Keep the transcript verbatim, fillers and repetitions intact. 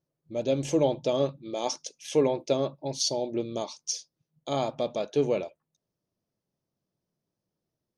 Madame Follentin, Marthe, Follentin, ensemble, Marthe. Ah! papa, te voilà.